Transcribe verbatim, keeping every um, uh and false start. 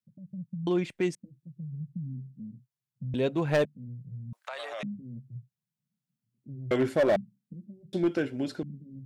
Lu específico. Ele é do rap. Tyler. Eu ouvi falar. Muitas músicas